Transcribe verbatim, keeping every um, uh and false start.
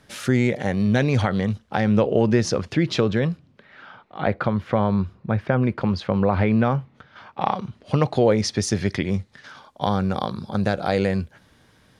Free and Nani Harman. I am the oldest of three children. I come from, my family comes from Lahaina, um, Honokoi specifically, on um, on that island.